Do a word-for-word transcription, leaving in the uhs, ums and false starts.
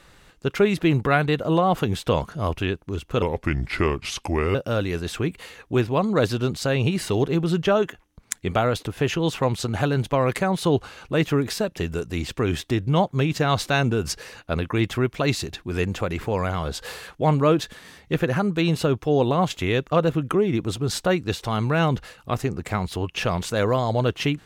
The tree's been branded a laughingstock after it was put up in Church Square earlier this week, with one resident saying he thought it was a joke. Embarrassed officials from St Helens Borough Council later accepted that the spruce did not meet our standards and agreed to replace it within twenty-four hours. One wrote, "If it hadn't been so poor last year, I'd have agreed it was a mistake this time round. I think the council chanced their arm on a cheap